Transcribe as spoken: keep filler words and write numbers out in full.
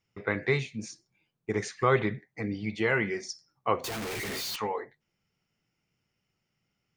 plantations get exploited and huge areas of jungle get destroyed.